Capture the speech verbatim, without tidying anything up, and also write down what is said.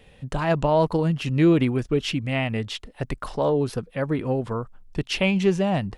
diabolical ingenuity with which he managed, at the close of every over, to change his end.